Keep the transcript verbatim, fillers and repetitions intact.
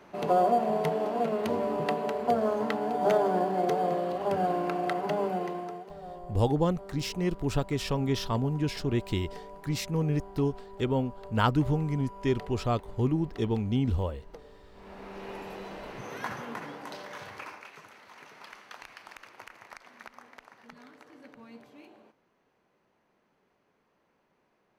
ভগবান কৃষ্ণের পোশাকের সঙ্গে সামঞ্জস্য রেখে কৃষ্ণ নৃত্য এবং নাদুভঙ্গি নৃত্যের পোশাক হলুদ এবং নীল হয়।